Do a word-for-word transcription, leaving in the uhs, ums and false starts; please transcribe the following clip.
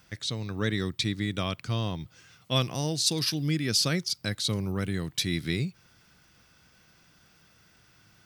X Zone Radio T V dot com. On all social media sites, X Zone Radio T V.